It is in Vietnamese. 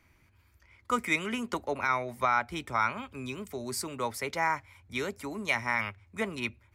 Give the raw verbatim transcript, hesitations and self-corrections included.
Câu chuyện liên tục ồn ào và thi thoảng những vụ xung đột xảy ra giữa chủ nhà hàng, doanh nghiệp